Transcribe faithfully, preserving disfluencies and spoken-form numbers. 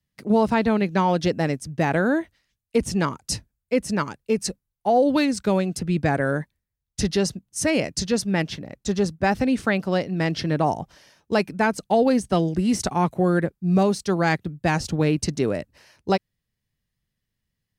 well, if I don't acknowledge it, then it's better. It's not. It's not. It's always going to be better to just say it, to just mention it, to just Bethany Frankel it and mention it all. Like, that's always the least awkward, most direct, best way to do it. Like,